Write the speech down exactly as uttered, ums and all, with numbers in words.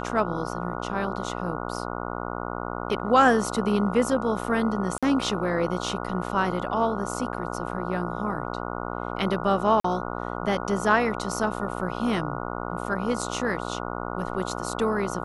troubles and her childish hopes. It was to the invisible friend in the sanctuary that she confided all the secrets of her young heart, and above all, that desire to suffer for him and for his church with which the stories of